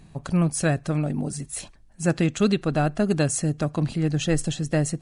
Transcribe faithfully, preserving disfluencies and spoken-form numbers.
okrenut svetovnoj muzici. Zato i čudi podatak da se tokom hiljadu šessto šezdeset